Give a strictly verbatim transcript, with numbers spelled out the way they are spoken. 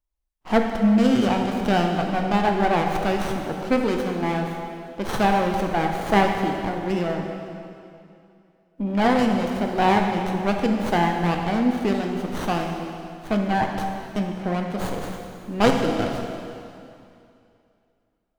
helped me understand that no matter what our station or privilege in life, the shadows of our psyche are real. Knowing this allowed me to reconcile my own feelings of shame for not, in parenthesis, making it.